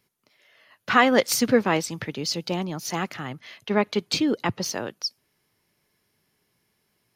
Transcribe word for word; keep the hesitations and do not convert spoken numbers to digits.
Pilot supervising producer Daniel Sackheim directed two episodes.